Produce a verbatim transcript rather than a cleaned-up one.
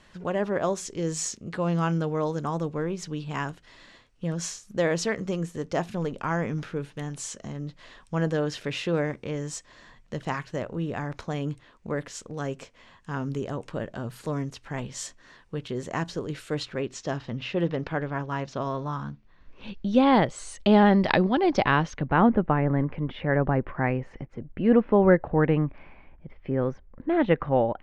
whatever else is going on in the world and all the worries we have, you know, there are certain things that definitely are improvements. And one of those for sure is the fact that we are playing works like um, the output of Florence Price, which is absolutely first-rate stuff and should have been part of our lives all along. Yes, and I wanted to ask about the Violin Concerto by Price. It's a beautiful recording. It feels magical.